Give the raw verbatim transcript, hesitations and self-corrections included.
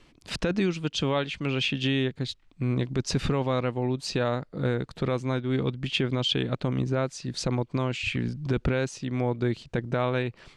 Wtedy już wyczuwaliśmy, że się dzieje jakaś jakby cyfrowa rewolucja, która znajduje odbicie w naszej atomizacji, w samotności, w depresji młodych i tak dalej,